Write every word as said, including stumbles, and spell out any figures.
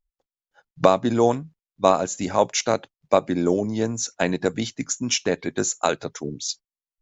Babylon war als die Hauptstadt Babyloniens eine der wichtigsten Städte des Altertums.